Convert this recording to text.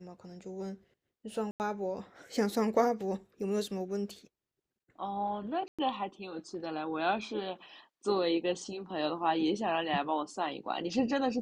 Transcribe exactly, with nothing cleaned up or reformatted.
么可能就问算瓜不？想算瓜不？有没有什么问题？哦，那这个还挺有趣的嘞。我要是作为一个新朋友的话，也想让你来帮我算一卦。你是真的是